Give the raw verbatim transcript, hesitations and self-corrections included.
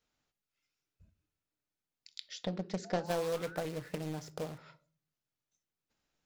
Что бы ты сказал Оле, поехали на сплав?